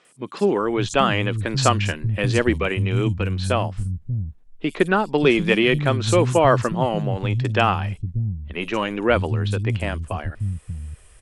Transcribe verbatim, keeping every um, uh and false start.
McClure was dying of consumption, as everybody knew but himself. He could not believe that he had come so far from home only to die, and he joined the revelers at the campfire.